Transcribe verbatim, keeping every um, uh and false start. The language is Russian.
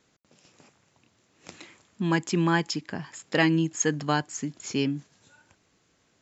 математика страница двадцать семь